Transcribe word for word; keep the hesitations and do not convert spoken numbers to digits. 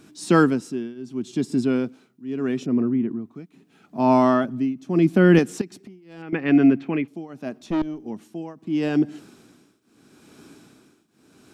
services, which just as a reiteration, I'm going to read it real quick, are the twenty-third at six p.m. and then the twenty-fourth at two or four p.m.